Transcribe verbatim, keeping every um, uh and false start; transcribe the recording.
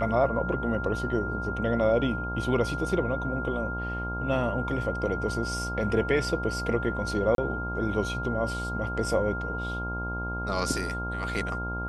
a nadar, ¿no? Porque me parece que se ponen a nadar y, y su grasita sirve, ¿no? Como un, cala- una- un calefactor. Entonces, entre peso, pues creo que considerado el osito más, más pesado de todos. No, sí, me imagino.